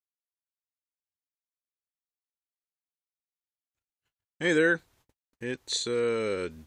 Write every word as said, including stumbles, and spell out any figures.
Hey there, it's uh,